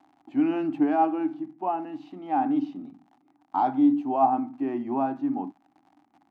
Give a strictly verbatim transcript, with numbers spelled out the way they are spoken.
주는 죄악을 기뻐하는 신이 아니시니 악이 주와 함께 유하지 못